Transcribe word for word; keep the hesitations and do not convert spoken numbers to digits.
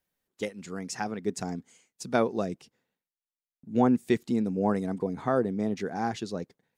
getting drinks, having a good time. It's about like one fifty in the morning, and I'm going hard, and manager Ash is like,